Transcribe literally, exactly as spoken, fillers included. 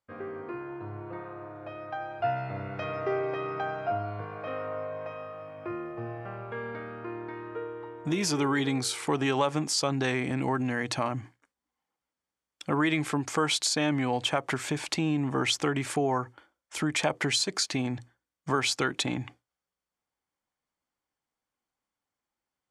These are the readings for the eleventh Sunday in Ordinary Time. A reading from First Samuel chapter fifteen, verse thirty-four, through chapter sixteen, verse thirteen.